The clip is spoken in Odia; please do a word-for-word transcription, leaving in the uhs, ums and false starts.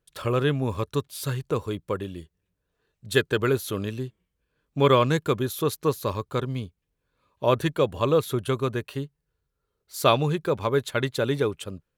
ସ୍ଥଳରେ ମୁଁ ହତୋତ୍ସାହିତ ହୋଇପଡ଼ିଲି, ଯେତେବେଳେ ଶୁଣିଲି ମୋର ଅନେକ ବିଶ୍ୱସ୍ତ ସହକର୍ମୀ ଅଧିକ ଭଲ ସୁଯୋଗ ଦେଖି ସାମୂହିକ ଭାବେ ଛାଡ଼ି ଚାଲିଯାଉଛନ୍ତି।